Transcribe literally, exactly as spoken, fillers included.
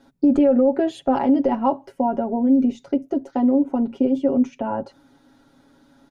Ideologisch war eine der Hauptforderungen die strikte Trennung von Kirche und Staat.